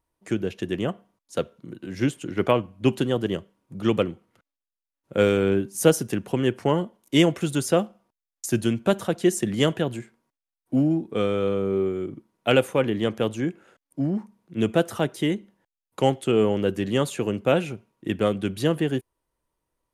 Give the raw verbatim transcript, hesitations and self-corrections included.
que d'acheter des liens. Ça, juste, je parle d'obtenir des liens, globalement. Euh, ça, c'était le premier point. Et en plus de ça, c'est de ne pas traquer ces liens perdus. Ou euh, à la fois les liens perdus, ou ne pas traquer quand euh, on a des liens sur une page, et ben, de bien vérifier